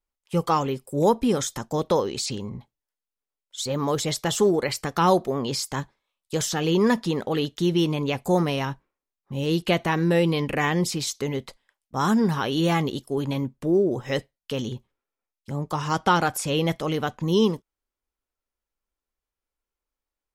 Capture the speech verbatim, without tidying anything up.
joka oli Kuopiosta kotoisin. Semmoisesta suuresta kaupungista, jossa linnakin oli kivinen ja komea, eikä tämmöinen ränsistynyt, vanha iänikuinen puuhökkeli, jonka hatarat seinät olivat niin